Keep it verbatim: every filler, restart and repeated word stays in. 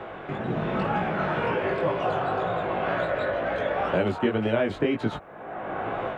And it's given the United States its